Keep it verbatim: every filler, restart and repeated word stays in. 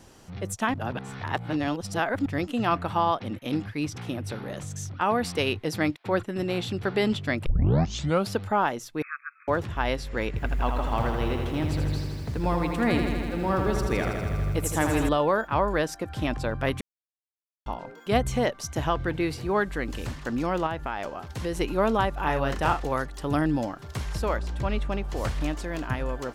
It's time to talk about stats and their list of drinking alcohol and increased cancer risks. Our state is ranked fourth in the nation for binge drinking. No surprise, we have the fourth highest rate of alcohol-related cancers. The more we drink, the more at risk we are. It's time we lower our risk of cancer by drinking alcohol. Get tips to help reduce your drinking from Your Life Iowa. Visit your life iowa dot org to learn more. Source twenty twenty-four Cancer in Iowa Report.